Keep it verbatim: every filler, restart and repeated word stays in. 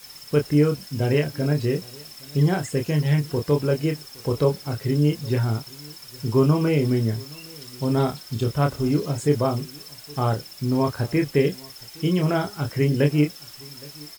ᱯᱟᱹᱛᱭᱟᱹᱣ ᱫᱟᱲᱮᱭᱟᱜ ᱠᱟᱱᱟ ᱡᱮ ᱤᱧᱟᱹᱜ ᱥᱮᱠᱮᱱᱰ ᱦᱮᱱᱰ ᱯᱚᱛᱚᱵ ᱞᱟᱹᱜᱤᱫ ᱯᱚᱛᱚᱵ ᱟᱠᱷᱨᱤᱧᱤᱡ ᱡᱟᱦᱟᱸ ᱜᱚᱱᱚᱝᱮ ᱤᱢᱟᱹᱧᱟ ᱚᱱᱟ ᱡᱚᱛᱷᱟᱛ ᱦᱩᱭᱩᱜᱼᱟ ᱥᱮ ᱵᱟᱝ, ᱟᱨ ᱱᱚᱣᱟ ᱠᱷᱟᱹᱛᱤᱨ ᱛᱮ ᱤᱧ ᱚᱱᱟ ᱟᱠᱷᱨᱤᱧ ᱞᱟᱹᱜᱤᱫ